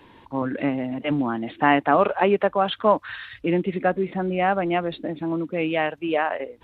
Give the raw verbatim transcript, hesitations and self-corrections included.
eremuan, ez da? Eta hor, haietako asko identifikatu izan dira, baina beste esango nuke ia erdia